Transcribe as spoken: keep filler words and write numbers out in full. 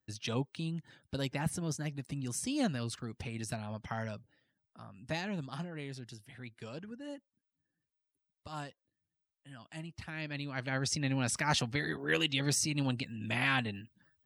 is joking, but like that's the most negative thing you'll see on those group pages that I'm a part of. Um, that or the moderators are just very good with it. But you know, anytime anyone I've never seen anyone at Scotch Show, very rarely do you ever see anyone getting mad and